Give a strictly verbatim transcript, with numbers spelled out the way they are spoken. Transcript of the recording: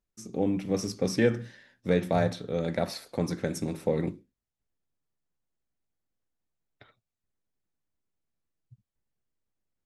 und was ist passiert? Weltweit äh, gab es Konsequenzen und Folgen.